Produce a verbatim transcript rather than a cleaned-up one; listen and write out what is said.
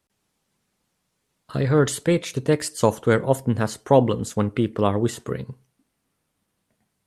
I heard speech-to-text software often has problems when people are whispering.